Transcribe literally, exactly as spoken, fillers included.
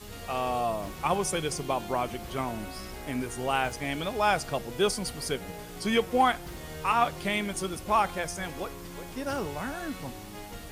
Uh, I would say this about Broderick Jones in this last game, in the last couple, this one specifically. To your point, I came into this podcast saying, what, what did I learn from him?